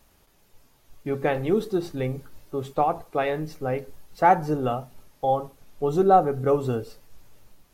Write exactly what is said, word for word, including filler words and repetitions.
You can use this link to start clients like Chatzilla on Mozilla web browsers.